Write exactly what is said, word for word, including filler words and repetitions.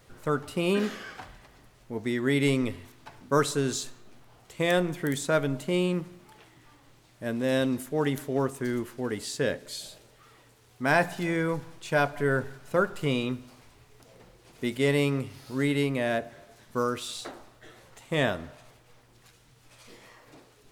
thirteen. We'll be reading verses ten through seventeen and then forty-four through forty-six. Matthew chapter thirteen, beginning reading at verse ten.